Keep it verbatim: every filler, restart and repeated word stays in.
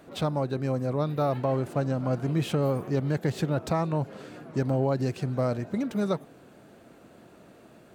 chama wa jamii ya Wanyarwanda ambao wamefanya maadhimisho ya miaka ishirini na tano ya mauaji ya kimbari. Pengine tunaweza